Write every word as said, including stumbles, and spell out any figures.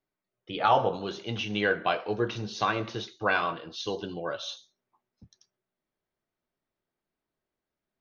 The album was engineered by Overton Scientist Brown and Sylvan Morris.